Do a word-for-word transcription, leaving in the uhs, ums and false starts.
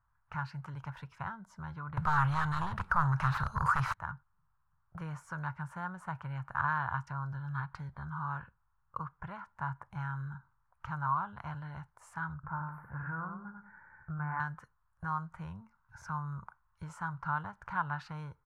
kanske inte lika frekvent som jag gjorde i början, eller det kommer kanske att skifta. Det som jag kan säga med säkerhet är att jag under den här tiden har upprättat en kanal eller ett samtalsrum med någonting som i samtalet kallar sig